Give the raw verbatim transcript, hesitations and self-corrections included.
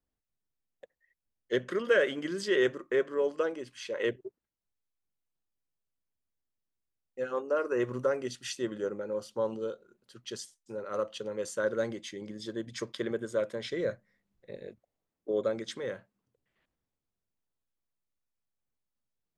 April de İngilizce Ebru, Ebrol'dan geçmiş yani. Ebru, yani onlar da Ebru'dan geçmiş diye biliyorum ben. Osmanlı Türkçesinden, Arapçadan vesaireden geçiyor. İngilizce'de birçok kelime de zaten şey ya, e, O'dan geçme ya.